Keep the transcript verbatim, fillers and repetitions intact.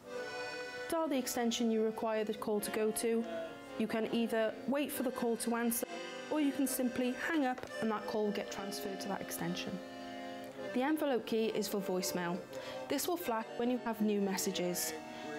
Dial the extension you require the call to go to. You can either wait for the call to answer, or you can simply hang up and that call will get transferred to that extension. The envelope key is for voicemail. This will flash when you have new messages.